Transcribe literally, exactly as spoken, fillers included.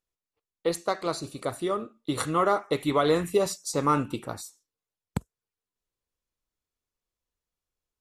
Esta clasificación ignora equivalencias semánticas.